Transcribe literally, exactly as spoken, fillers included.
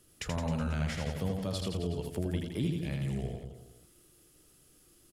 Toronto International Film Festival, the forty-eighth annual